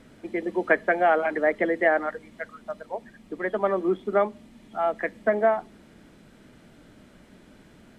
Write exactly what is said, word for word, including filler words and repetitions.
ఇంకెందుకు ఖచ్చితంగా అలాంటి వ్యాఖ్యలు అయితే ఆనాడు చేసినటువంటి సందర్భం ఇప్పుడైతే మనం చూస్తున్నాం. ఖచ్చితంగా